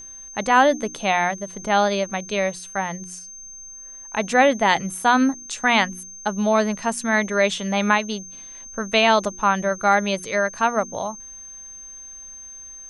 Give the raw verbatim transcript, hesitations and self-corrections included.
I doubted the care, the fidelity of my dearest friends. I dreaded that in some trance of more than customary duration they might be prevailed upon to regard me as irrecoverable.